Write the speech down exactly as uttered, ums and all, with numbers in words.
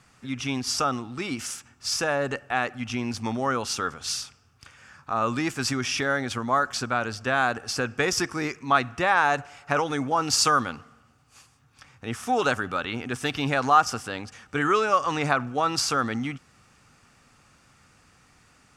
Eugene's son, Leif, said at Eugene's memorial service. Uh, Leif, as he was sharing his remarks about his dad, said, basically, my dad had only one sermon. And he fooled everybody into thinking he had lots of things, but he really only had one sermon.